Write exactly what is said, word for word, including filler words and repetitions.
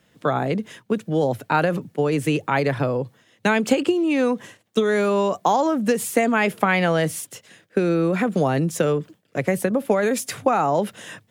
Bride with Wolf out of Boise, Idaho. Now, I'm taking you through all of the semifinalists who have won. So, like I said before, there's twelve.